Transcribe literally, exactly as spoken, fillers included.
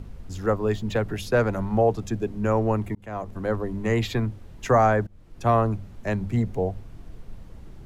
This is Revelation chapter seven, a multitude that no one can count, from every nation, tribe, tongue, and people.